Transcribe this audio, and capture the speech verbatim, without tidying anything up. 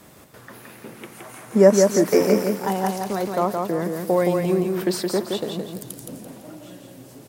Yesterday, I asked my doctor for a new prescription.